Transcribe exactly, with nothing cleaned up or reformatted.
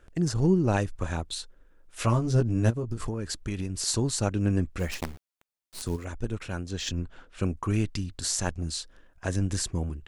In his whole life, perhaps, Franz had never before experienced so sudden an impression, so rapid a transition from gaiety to sadness as in this moment.